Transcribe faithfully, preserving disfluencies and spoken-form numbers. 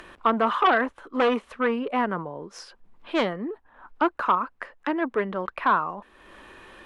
On the hearth lay three animals, hen, a cock, and a brindled cow.